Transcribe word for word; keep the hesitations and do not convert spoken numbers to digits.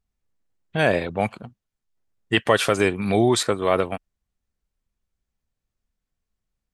É, é bom que... E pode fazer música doada.